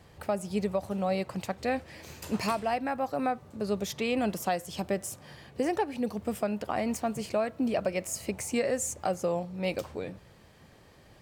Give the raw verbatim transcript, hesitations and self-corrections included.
quasi jede Woche neue Kontakte. Ein paar bleiben aber auch immer so bestehen. Und das heißt, ich habe jetzt, wir sind, glaube ich, eine Gruppe von dreiundzwanzig Leuten, die aber jetzt fix hier ist. Also mega cool.